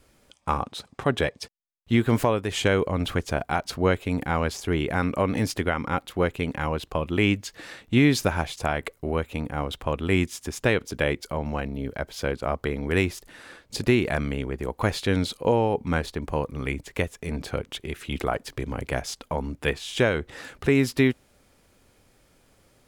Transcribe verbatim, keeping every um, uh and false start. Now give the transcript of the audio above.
Arts Project. You can follow this show on Twitter at Working Hours three and on Instagram at Working Hours Pod Leeds. Use the hashtag Working Hours Pod Leeds to stay up to date on when new episodes are being released, to D M me with your questions, or most importantly, to get in touch if you'd like to be my guest on this show. Please do